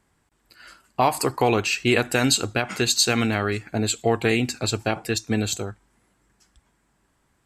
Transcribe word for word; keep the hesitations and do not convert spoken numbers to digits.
After college, he attends a Baptist seminary and is ordained as a Baptist minister.